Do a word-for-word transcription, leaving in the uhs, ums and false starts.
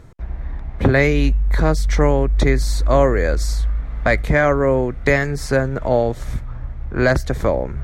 Play Castro Tis Aureus by Carol Danson of Lastfm.